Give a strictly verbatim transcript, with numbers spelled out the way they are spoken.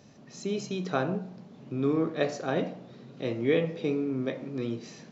C C Tan Noor S I and Yuen Peng Mcneice